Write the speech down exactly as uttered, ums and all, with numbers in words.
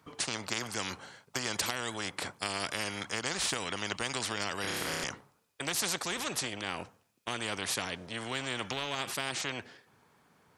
team gave them the entire week, uh, and, and it showed. I mean, the Bengals were not ready for the game. And this is a Cleveland team now on the other side. You win in a blowout fashion.